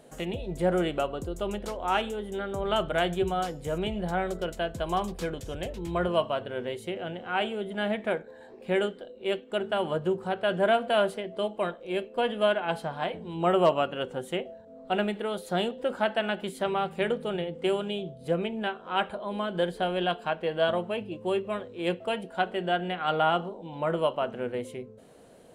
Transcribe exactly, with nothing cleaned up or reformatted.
તેની જરૂરી બાબતો। તો મિત્રો આ યોજનાનો લાભ રાજ્યમાં જમીન ધારણ કરતા તમામ ખેડૂતોને મળવાપાત્ર રહેશે અને આ યોજના હેઠળ ખેડૂત એક કરતાં વધુ ખાતા ધરાવતા હશે તો પણ એક જ વાર આ સહાય મળવાપાત્ર થશે। અને મિત્રો સંયુક્ત ખાતાના કિસ્સામાં ખેડૂતોને તેઓની જમીનના આઠ અમાં દર્શાવેલા ખાતેદારો પૈકી કોઈ પણ એક જ ખાતેદારને આ લાભ મળવાપાત્ર રહેશે।